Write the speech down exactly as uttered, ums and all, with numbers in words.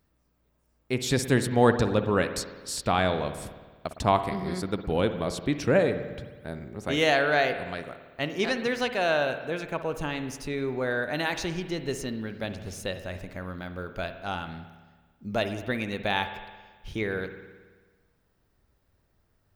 it's just there's more deliberate style of of talking. Mm-hmm. So the boy must be trained, and it was like, yeah, right. Oh my God. And even and, there's like a there's a couple of times too where, and actually he did this in Revenge of the Sith, I think I remember, but um, but he's bringing it back here.